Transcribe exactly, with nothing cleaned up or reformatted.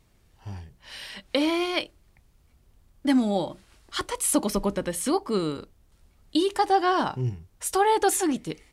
はい、えー、でも二十歳そこそこって私すごく言い方がストレートすぎて